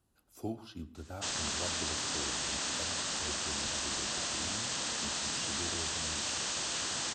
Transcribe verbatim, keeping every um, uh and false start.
Fou ciutadà honrat de Barcelona, militant del General de Catalunya i conseller de la Generalitat.